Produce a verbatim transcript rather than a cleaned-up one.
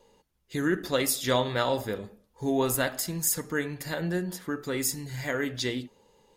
He replaced John Melville, who was acting superintendent, replacing Harry J.